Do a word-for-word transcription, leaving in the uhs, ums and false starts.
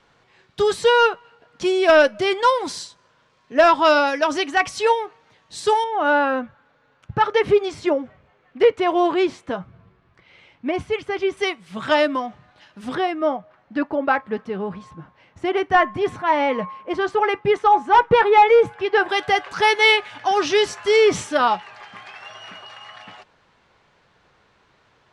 Tous ceux qui euh, dénoncent leur, euh, leurs exactions sont, euh, par définition, des terroristes. Mais s'il s'agissait vraiment, vraiment de combattre le terrorisme, c'est l'État d'Israël et ce sont les puissances impérialistes qui devraient être traînées en justice.